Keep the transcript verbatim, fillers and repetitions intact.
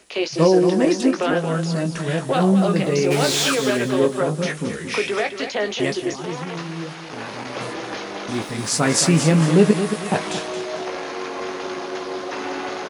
cases so of domestic violence. Well, okay, so one theoretical approach could direct attention yes. to this. Methinks I see him living at